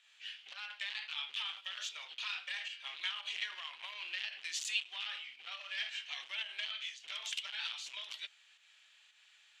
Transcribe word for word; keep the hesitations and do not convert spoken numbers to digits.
Not that I pop first, no pop back. I'm out here, I'm on that. To see why you know that. I run up, it's don't splat, I smoke good.